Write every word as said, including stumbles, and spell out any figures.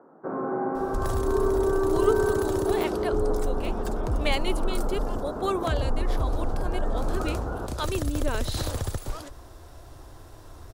গুরুত্বপূর্ণ একটা উদ্যোগে ম্যানেজমেন্টের ওপরওয়ালাদের সমর্থনের অভাবে আমি নিরাশ।